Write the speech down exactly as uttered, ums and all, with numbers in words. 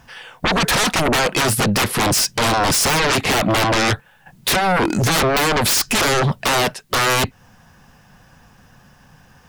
What we're talking about is the difference in the salary cap number to the amount of skill at a